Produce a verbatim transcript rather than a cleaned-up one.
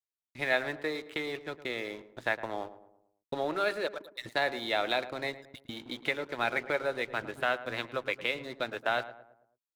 Generalmente, ¿qué es lo que, o sea, como, como uno a veces se puede pensar y hablar con ellos, y, y qué es lo que más recuerdas de cuando estabas, por ejemplo, pequeño y cuando estabas